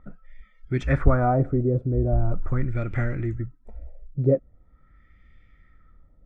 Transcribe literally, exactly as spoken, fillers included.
which F Y I, three D S made a point that apparently we get